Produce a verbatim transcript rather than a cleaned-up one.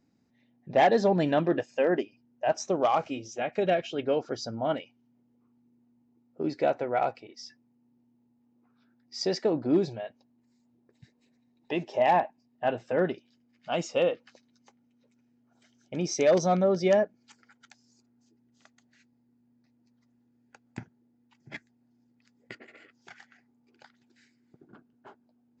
That is only numbered to thirty. That's the Rockies. That could actually go for some money. Who's got the Rockies? Cisco Guzman. Big Cat out of thirty. Nice hit. Any sales on those yet?